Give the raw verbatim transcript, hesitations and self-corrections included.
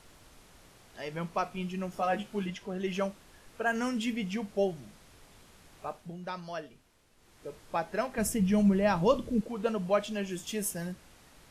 Aí vem um papinho de não falar de política ou religião pra não dividir o povo. Papo bunda mole. O patrão que assediou mulher a rodo com o cu dando bote na justiça, né?